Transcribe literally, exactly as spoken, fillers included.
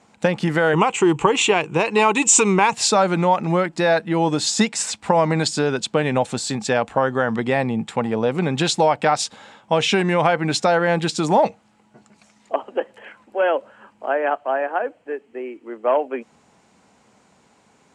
Thank you very much. We appreciate that. Now, I did some maths overnight and worked out you're the sixth Prime Minister that's been in office since our program began in twenty eleven. And just like us, I assume you're hoping to stay around just as long. Oh, well, I, I hope that the revolving